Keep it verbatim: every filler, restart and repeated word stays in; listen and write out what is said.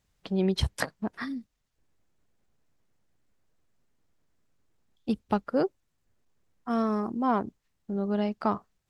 気に見ちゃったかな。一泊。ああー、まあ、どのぐらいか。